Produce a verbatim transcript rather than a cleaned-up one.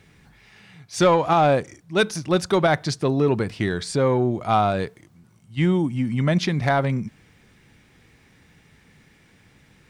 So uh, let's let's go back just a little bit here. So uh, you you you mentioned having